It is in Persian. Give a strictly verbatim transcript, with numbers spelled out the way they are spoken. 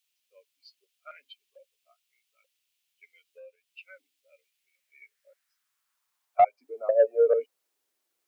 تا بیست و پنج هزار تخمین زد که مقدار کمی برای فیلم‌های ارائه است. ترتیب نهایی ارائه